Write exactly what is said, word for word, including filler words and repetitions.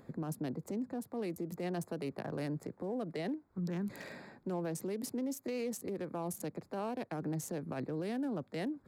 Mās medicīniskās palīdzības dienesta vadītāja Liena Cipula. Labdien! Labdien! No Veselības ministrijas ir valsts sekretāre Agnese Vaļuliene. Labdien!